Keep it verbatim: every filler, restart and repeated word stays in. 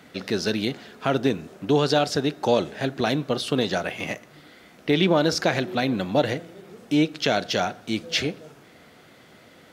के जरिए हर दिन दो हज़ार से अधिक कॉल हेल्पलाइन पर सुने जा रहे हैं। टेलीमानस का हेल्पलाइन नंबर है एक चार चार एक छः